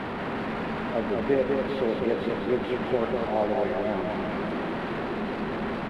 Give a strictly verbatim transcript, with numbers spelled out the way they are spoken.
of the bit so it gets a good support all the way around.